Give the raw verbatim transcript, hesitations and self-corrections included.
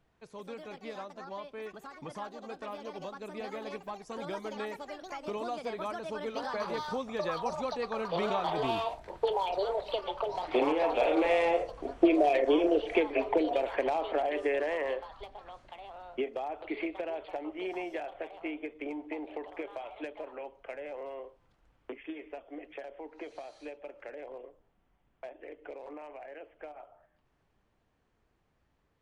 Saudi Turkey Iran तक वहाँ पे मसाजिद में तरावियों को बंद कर दिया गया, लेकिन पाकिस्तानी गवर्नमेंट ने कोरोना से रिगार्डलेस होकर लोग कह दिए खोल दिया जाए। What's your take on it being all with दुनिया भर में माहिरीन उसके बिल्कुल बरखिलाफ राय दे रहे हैं। ये बात किसी तरह समझी नहीं जा सकती कि तीन तीन फुट के फासले पर लोग खड़े हों, पिछली सफ में छह फुट के फासले पर खड़े हों। पहले कोरोना वायरस का